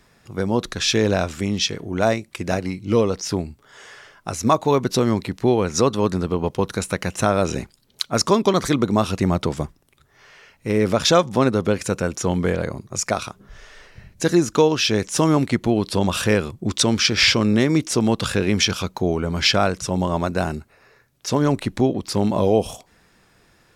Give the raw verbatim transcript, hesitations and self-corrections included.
ומאוד קשה להבין שאולי כדאי לי לא לצום. אז מה קורה בצום יום כיפור? על זאת ועוד נדבר בפודקאסט הקצר הזה. אז קודם כל נתחיל בגמר חתימה טובה. ועכשיו בואו נדבר קצת על צום בהיריון. אז ככה, צריך לזכור שצום יום כיפור הוא צום אחר, הוא צום ששונה מצומות אחרים שחכו, למשל צום הרמדאן. צום יום כיפור הוא צום ארוך.